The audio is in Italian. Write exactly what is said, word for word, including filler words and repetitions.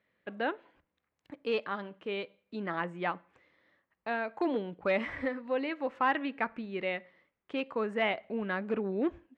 e anche in Asia. Uh, comunque, volevo farvi capire che cos'è una gru,